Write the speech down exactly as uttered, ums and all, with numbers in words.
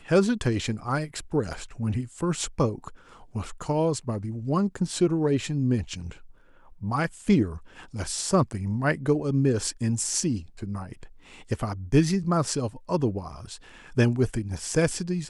hesitation I expressed when he first spoke was caused by the one consideration mentioned, my fear that something might go amiss in C tonight if I busied myself otherwise than with the necessities